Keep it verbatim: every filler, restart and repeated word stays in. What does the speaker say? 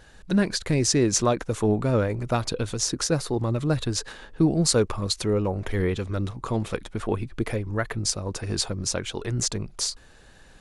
The next case is, like the foregoing, that of a successful man of letters who also passed through a long period of mental conflict before he became reconciled to his homosexual instincts.